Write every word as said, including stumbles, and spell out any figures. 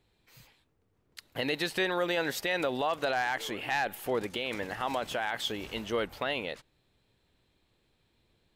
And they just didn't really understand the love that I actually had for the game and how much I actually enjoyed playing it.